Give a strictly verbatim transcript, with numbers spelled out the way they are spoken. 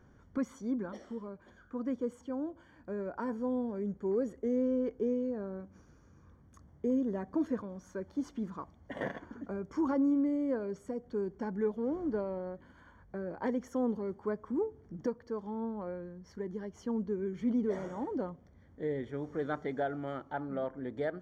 possible hein, pour, pour des questions euh, avant une pause et, et, euh, et la conférence qui suivra. Euh, pour animer euh, cette table ronde, euh, euh, Alexandre Kouakou, doctorant euh, sous la direction de Julie Delalande. Et je vous présente également Anne-Laure Le Guernes,